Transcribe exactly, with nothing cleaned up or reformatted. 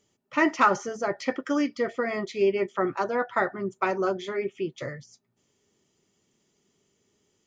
Penthouses are typically differentiated from other apartments by luxury features.